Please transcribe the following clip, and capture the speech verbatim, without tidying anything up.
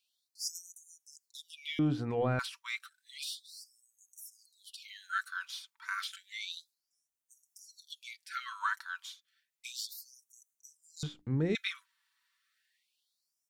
News in the last week. Tower Records passed away. Tower Records is maybe